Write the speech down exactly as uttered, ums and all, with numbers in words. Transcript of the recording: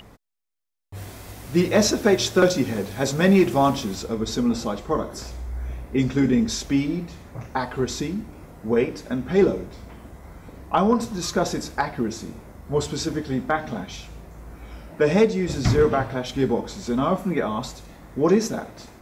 The S F H thirty head has many advantages over similar sized products, including speed, accuracy, weight and payload. I want to discuss its accuracy, more specifically backlash. The head uses zero backlash gearboxes, and I often get asked, what is that?